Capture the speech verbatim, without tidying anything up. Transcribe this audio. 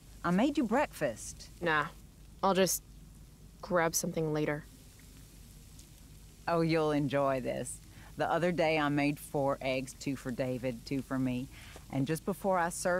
I made you breakfast. Nah, I'll just grab something later. Oh, you'll enjoy this. The other day I made four eggs, two for David, two for me. And just before I served